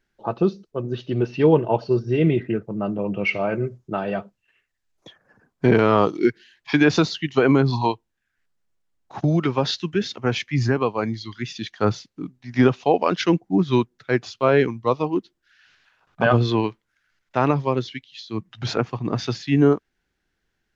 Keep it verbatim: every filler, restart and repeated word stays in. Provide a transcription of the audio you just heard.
hattest und sich die Missionen auch so semi viel voneinander unterscheiden, naja. Ja, äh, ich finde, Assassin's Creed war immer so cool, was du bist, aber das Spiel selber war nicht so richtig krass. Die, die davor waren schon cool, so Teil zwei und Brotherhood, aber Ja, so danach war das wirklich so, du bist einfach ein Assassine